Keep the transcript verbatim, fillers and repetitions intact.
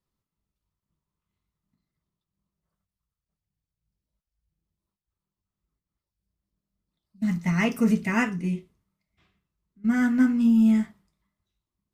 Ma dai, così tardi? Mamma mia.